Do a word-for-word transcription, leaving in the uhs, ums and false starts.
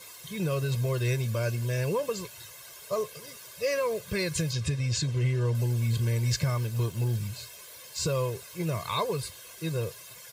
You know this more than anybody, man. When was uh, they don't pay attention to these superhero movies, man, these comic book movies. So, you know, I was in a